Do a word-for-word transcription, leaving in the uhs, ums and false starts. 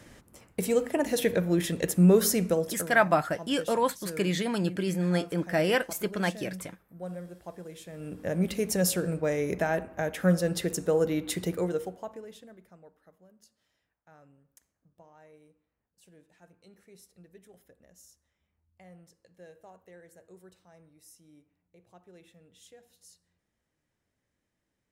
из Карабаха и распуска режима непризнанной эн ка эр в Степанакерте.